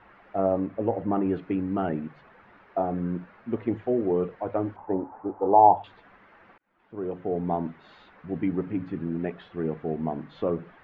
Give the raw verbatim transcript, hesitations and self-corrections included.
um, a lot of money has been made. Um, looking forward, I don't think that the last three or four months will be repeated in the next three or four months. So